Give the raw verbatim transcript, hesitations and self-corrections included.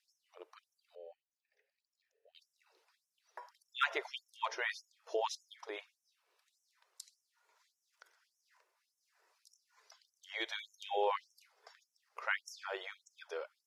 Like a quick portrait, pause quickly. You do your correct how you do the